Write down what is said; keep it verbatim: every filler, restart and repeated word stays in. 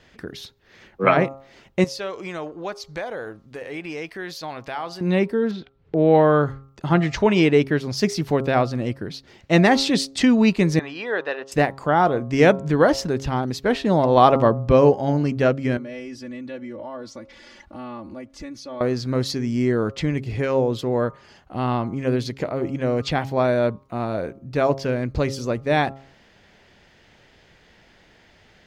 acres, right? right? And so, you know, what's better, the eighty acres on one thousand acres or one hundred twenty-eight acres on sixty-four thousand acres? And that's just two weekends in a year that it's that crowded. The the rest of the time, especially on a lot of our bow-only W M As and N W Rs, like um, like Tensas is most of the year, or Tunica Hills, or um, you know, there's a you know a Atchafalaya uh, Delta and places like that.